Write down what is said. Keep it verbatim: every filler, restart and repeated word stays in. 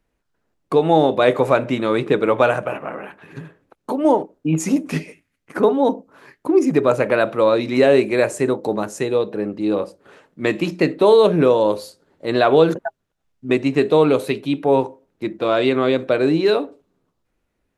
¿Cómo, parezco Fantino, ¿viste? Pero para, para, para, para. ¿Cómo hiciste? ¿Cómo? ¿Cómo hiciste para sacar la probabilidad de que era cero coma cero treinta y dos? ¿Metiste todos los, en la bolsa, metiste todos los equipos que todavía no habían perdido?